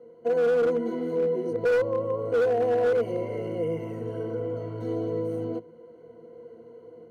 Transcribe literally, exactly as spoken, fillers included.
is all I am.